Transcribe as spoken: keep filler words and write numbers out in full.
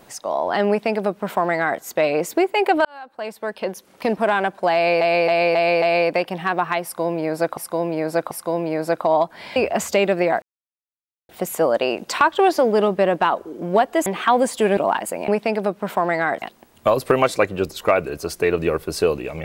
school and we think of a performing arts space, we think of a place where kids can put on a play, they can have a high school musical, school musical, school musical, a state-of-the-art facility. Talk to us a little bit about what this and how the students are utilizing it. We think of a performing arts. Well, it's pretty much like you just described it. It's a state-of-the-art facility. I mean,